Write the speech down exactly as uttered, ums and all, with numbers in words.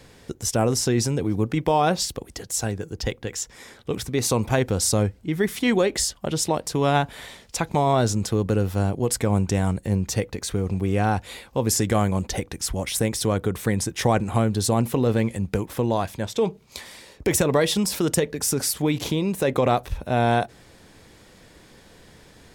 at the start of the season that we would be biased, but we did say that the Tactics looks the best on paper. So every few weeks, I just like to uh, tuck my eyes into a bit of uh, what's going down in Tactics world. And we are obviously going on Tactics Watch, thanks to our good friends at Trident Home, designed for living and built for life. Now, Storm, big celebrations for the Tactics this weekend. They got up... Uh,